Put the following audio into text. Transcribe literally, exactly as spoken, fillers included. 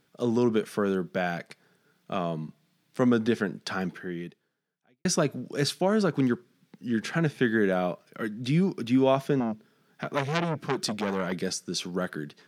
a little bit further back um, from a different time period. I guess like as far as like when you're you're trying to figure it out, or do you do you often like how do you put together, I guess, this record?